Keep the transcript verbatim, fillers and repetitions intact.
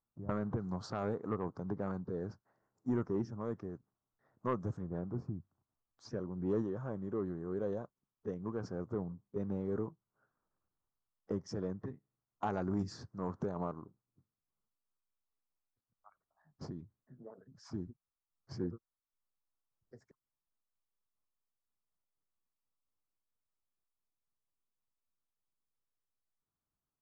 Obviamente no sabe lo que auténticamente es. Y lo que dice, ¿no? De que, no, definitivamente si, si algún día llegas a venir o yo llego a ir allá, tengo que hacerte un té negro excelente a la Luis, no usted llamarlo. Sí, sí, sí.